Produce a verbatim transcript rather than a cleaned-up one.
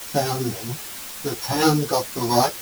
founding, the town got the right